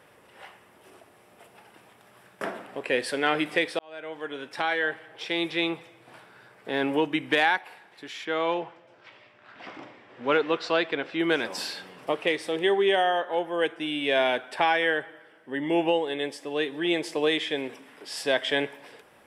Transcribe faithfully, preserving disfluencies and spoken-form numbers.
Okay, so now he takes all that over to the tire changing, and we'll be back to show what it looks like in a few minutes. Okay, so here we are over at the uh, tire removal and installa reinstallation section.